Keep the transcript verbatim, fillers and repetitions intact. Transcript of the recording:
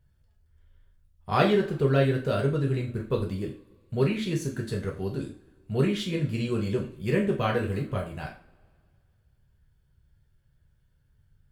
ஆயிரத்து தொள்ளாயிரத்து அறுபதுகளின் பிற்பகுதியில் மொரீஷியஸுக்குச் சென்றபோது மொரீஷியன் கிரியோலிலும் இரண்டு பாடல்களைப் பாடினார்.